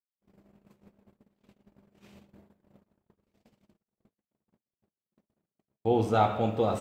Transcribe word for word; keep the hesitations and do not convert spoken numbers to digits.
Vou usar a pontuação